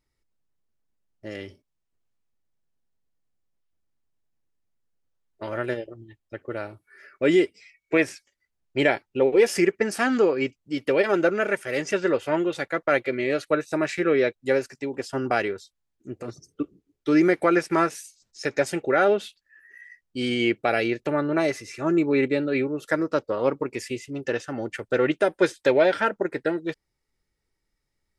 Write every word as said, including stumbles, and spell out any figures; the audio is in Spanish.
Ey, órale, órale, está curado. Oye, pues, mira, lo voy a seguir pensando y, y te voy a mandar unas referencias de los hongos acá para que me digas cuál está más chido. Ya, ya ves que te digo que son varios. Entonces, tú, tú dime cuáles más se te hacen curados y para ir tomando una decisión y voy a ir viendo, ir buscando tatuador porque sí, sí me interesa mucho. Pero ahorita, pues, te voy a dejar porque tengo que